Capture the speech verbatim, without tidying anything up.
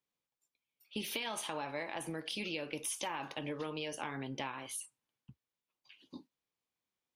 He fails, however, as Mercutio gets stabbed under Romeo's arm and dies.